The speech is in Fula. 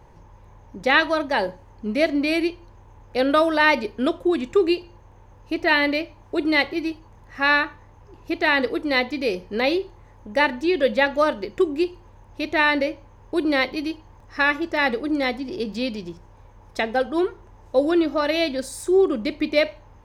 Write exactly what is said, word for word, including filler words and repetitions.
jaagorgal nder nderi e dowlaaji nokkuuji tugi hitaande ujunaaje ɗiɗi haa hitaande ujunaaje ɗiɗi e nayi gardiiɗo jagorde tuggi hitaande ujunaaje ɗiɗi haa hitaande ujunaaje ɗiɗi e jeeɗiɗi caggal ɗum o woni horeejo suudu député